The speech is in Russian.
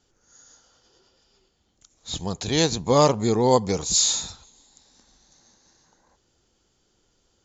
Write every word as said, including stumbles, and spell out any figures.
смотреть барби робертс